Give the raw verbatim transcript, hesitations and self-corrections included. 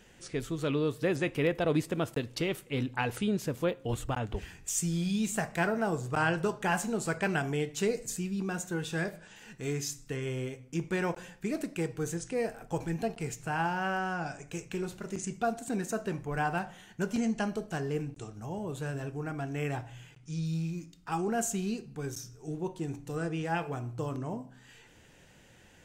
Jesús, saludos desde Querétaro. ¿Viste MasterChef? El, al fin se fue Osvaldo. Sí, sacaron a Osvaldo, casi nos sacan a Meche. Sí vi MasterChef. Este, y pero fíjate que pues es que comentan que está, que, que los participantes en esta temporada no tienen tanto talento, ¿no? O sea, de alguna manera. Y aún así, pues hubo quien todavía aguantó, ¿no?